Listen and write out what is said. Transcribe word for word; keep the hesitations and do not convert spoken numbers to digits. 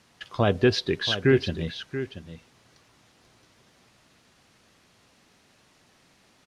Cladistic scrutiny.